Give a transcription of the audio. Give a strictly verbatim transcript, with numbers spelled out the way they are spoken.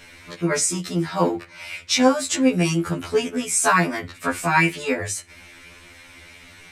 who are seeking hope, chose to remain completely silent for five years.